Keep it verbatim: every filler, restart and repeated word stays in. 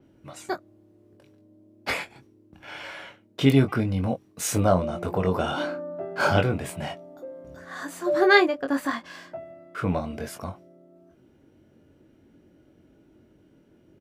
ます。桐生くんにも素直なところがあるんですね。遊ばないでください。不満ですか？